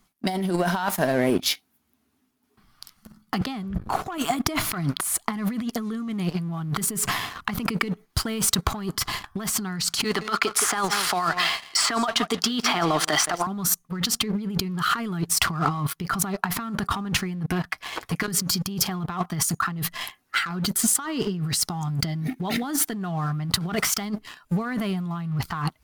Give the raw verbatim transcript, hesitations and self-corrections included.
men who were half her age. Again, quite a difference, and a really illuminating one. This is, I think, a good place to point listeners to the book itself for so much of the detail of this that we're almost, we're just really doing the highlights tour of, because I, I found the commentary in the book that goes into detail about this, of kind of how did society respond and what was the norm and to what extent were they in line with that.